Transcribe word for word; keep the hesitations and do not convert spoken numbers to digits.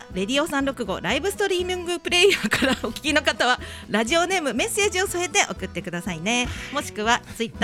レディオさんろくごライブストリーミングプレイヤーからお聞きの方はラジオネームメッセージを添えて送ってくださいね。もしくはツイッター